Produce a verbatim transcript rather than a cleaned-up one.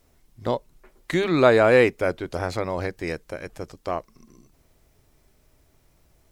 No kyllä ja ei, täytyy tähän sanoa heti, että, että tota,